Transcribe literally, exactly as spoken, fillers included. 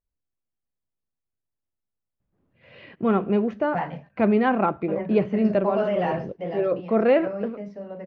Bueno, me gusta Vale, caminar rápido pues y hacer entonces es un poco intervalos de las, corriendo, de las pero mías. correr, Yo hice solo de